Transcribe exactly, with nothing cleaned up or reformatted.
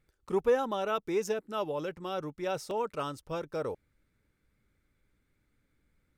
કૃપયા મારા પેઝેપ ના વોલેટમાં રૂપિયા સો ટ્રાન્સફર કરો.